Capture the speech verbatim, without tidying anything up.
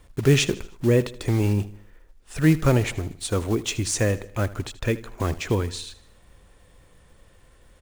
The bishop read to me three punishments of which he said I could take my choice.